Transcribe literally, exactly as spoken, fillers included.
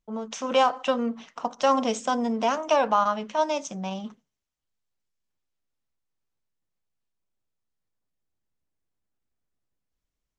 너무 두려, 좀 걱정됐었는데 한결 마음이 편해지네.